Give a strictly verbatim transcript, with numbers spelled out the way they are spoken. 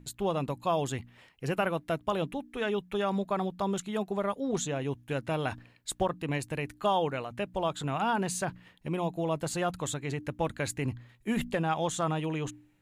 tuotantokausi. Ja se tarkoittaa, että paljon tuttuja juttuja on mukana, mutta on myöskin jonkun verran uusia juttuja tällä Sporttimeisterit-kaudella. Teppo Laaksonen on äänessä ja minua kuullaan tässä jatkossakin sitten podcastin yhtenä osana. Julius